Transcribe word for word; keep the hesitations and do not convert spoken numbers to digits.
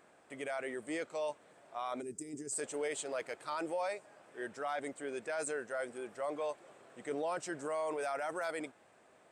to get out of your vehicle um, in a dangerous situation like a convoy, or you're driving through the desert or driving through the jungle. You can launch your drone without ever having to